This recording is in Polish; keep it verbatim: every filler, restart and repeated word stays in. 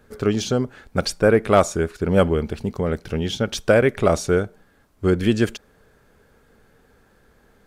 elektronicznym na cztery klasy, w którym ja byłem, technikum elektroniczne, cztery klasy, były dwie dziewczyny.